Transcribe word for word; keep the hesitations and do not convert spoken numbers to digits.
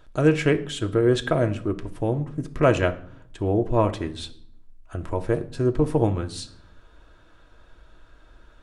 Other tricks of various kinds were performed with pleasure to all parties, and profit to the performers.